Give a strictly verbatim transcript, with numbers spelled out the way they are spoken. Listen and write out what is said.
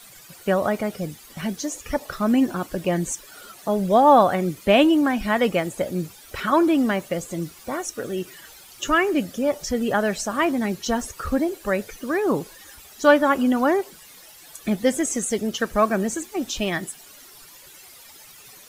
I felt like I could, had just kept coming up against a wall and banging my head against it and pounding my fist and desperately trying to get to the other side, and I just couldn't break through. So I thought, you know what? If this is his signature program, this is my chance.